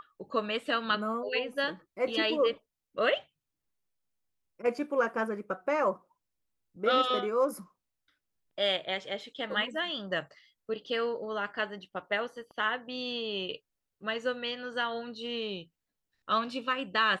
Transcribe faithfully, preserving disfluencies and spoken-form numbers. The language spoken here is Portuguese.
O começo é uma Nossa. coisa é e tipo... aí... De... Oi? É tipo La Casa de Papel? Bem uh... misterioso? É, acho que é mais ainda. Porque o, o La Casa de Papel, você sabe mais ou menos aonde, aonde vai dar,